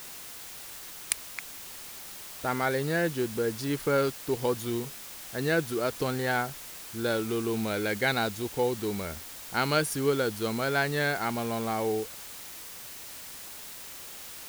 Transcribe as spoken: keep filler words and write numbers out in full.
Tamale nye Dzogbedzi ƒe toxɔdu, enye du etɔ̃lia le lolome le Ghana dukɔwo dome. Ame siwo le dua me la nye amelɔlawo.